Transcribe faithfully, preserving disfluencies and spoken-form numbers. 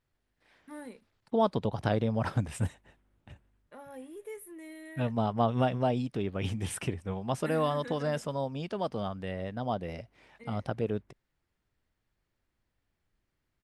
はい。トマトとか大量にもらうんですね。ああ、いいですね。まあまあ、まあ、まあいいと言えばいいんですけれども、まあそれはあの当然そのミニトマトなんで生であのえ、食べるって